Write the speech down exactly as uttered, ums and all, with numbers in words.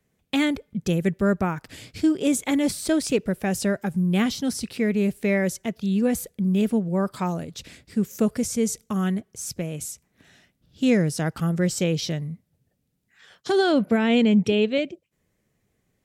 and David Burbach, who is an associate professor of national security affairs at the U S Naval War College, who focuses on space. Here's our conversation. Hello, Brian and David.